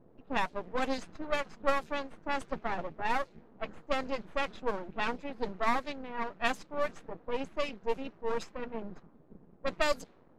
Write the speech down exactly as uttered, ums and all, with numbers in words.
recap of what his two ex-girlfriends testified about, extended sexual encounters involving male escorts that they say Diddy forced them into. The feds